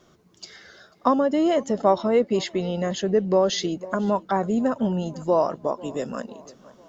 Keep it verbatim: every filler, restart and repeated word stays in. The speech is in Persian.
آمادهی اتفاقهای پیشبینی نشده باشید اما قوی و امیدوار باقی بمانید.